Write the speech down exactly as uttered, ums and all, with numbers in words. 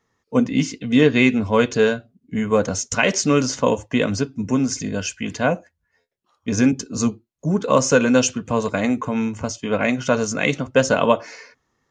Und ich, wir reden heute über das drei zu null des VfB am siebten Bundesligaspieltag. Wir sind so gut aus der Länderspielpause reingekommen, fast wie wir reingestartet sind, eigentlich noch besser, aber